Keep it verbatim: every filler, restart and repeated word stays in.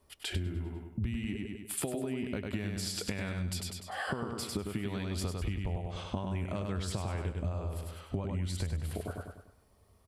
to be fully against and hurt the feelings of people on the other side of what you stand for.